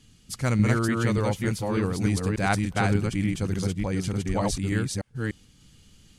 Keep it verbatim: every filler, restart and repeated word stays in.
kind of mirror each other offensively, or at least adapt each other to beat each other because they play each other twice a year.